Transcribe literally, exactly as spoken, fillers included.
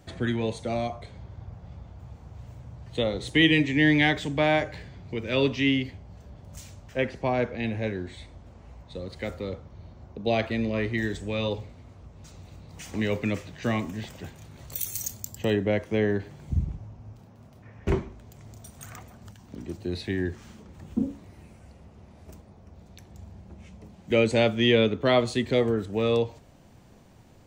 It's pretty well stocked. It's a Speed Engineering axle back with L G X pipe and headers. So it's got the, the black inlay here as well. Let me open up the trunk just to show you back there. Get this here. Does have the uh, the privacy cover as well.